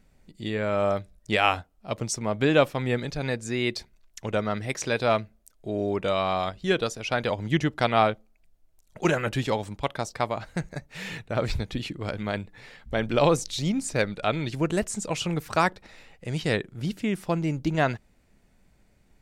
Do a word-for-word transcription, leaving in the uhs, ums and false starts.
ihr ja ab und zu mal Bilder von mir im Internet seht oder in meinem Hacksletter oder hier, das erscheint ja auch im YouTube-Kanal oder natürlich auch auf dem Podcast-Cover. Da habe ich natürlich überall mein, mein blaues Jeanshemd an. Und ich wurde letztens auch schon gefragt, ey Michael, wie viel von den Dingern